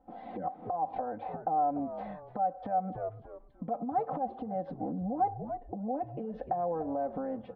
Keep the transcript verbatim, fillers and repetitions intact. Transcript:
yeah. offered. Um, but um, but my question is, what what is our leverage